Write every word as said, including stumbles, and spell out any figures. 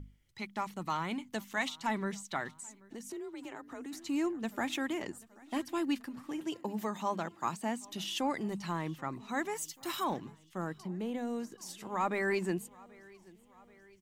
Picked off the vine, the fresh timer starts. The sooner we get our produce to you, the fresher it is. That's why we've completely overhauled our process to shorten the time from harvest to home for our tomatoes, strawberries, and...